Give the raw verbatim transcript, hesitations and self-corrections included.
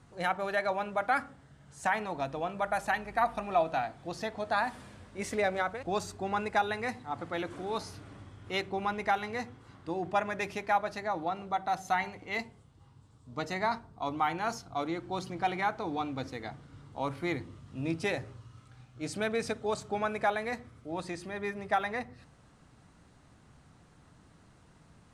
यहाँ पे हो जाएगा वन बटा साइन होगा, तो वन बटा साइन का क्या फॉर्मूला होता है, कोसेक होता है, इसलिए हम यहाँ पे कोस कॉमन निकाल लेंगे। यहाँ पे पहले कोस ए कॉमन निकालेंगे, तो ऊपर में देखिए क्या बचेगा, वन बटा साइन ए बचेगा और माइनस, और ये कोस निकल गया तो वन बचेगा। और फिर नीचे इसमें भी इसे कोस कॉमन निकालेंगे, कोस इसमें भी निकालेंगे,